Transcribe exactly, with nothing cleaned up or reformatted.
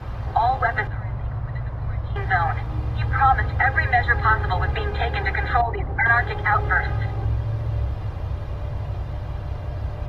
All weapons are illegal within the quarantine zone. He promised every measure possible was being taken to control these anarchic outbursts.